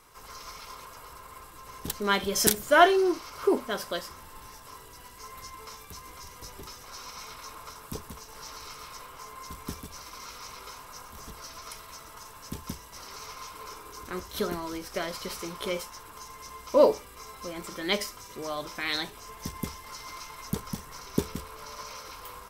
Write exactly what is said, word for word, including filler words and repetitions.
You might hear some thudding. Whew, that was close. I'm killing all these guys just in case. Oh, we entered the next world apparently.